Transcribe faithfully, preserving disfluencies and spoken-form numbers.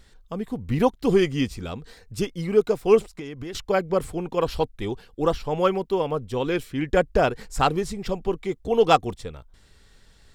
আমি খুব বিরক্ত হয়ে গিয়েছিলাম যে ইউরেকা ফোর্বসকে বেশ কয়েকবার ফোন করা সত্ত্বেও ওরা সময়মতো আমার জলের ফিল্টারটার সার্ভিসিং সম্পর্কে কোনও গা করছে না।